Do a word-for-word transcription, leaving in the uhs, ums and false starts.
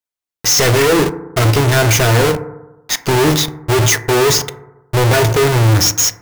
several Buckinghamshire schools which host mobile phone masts.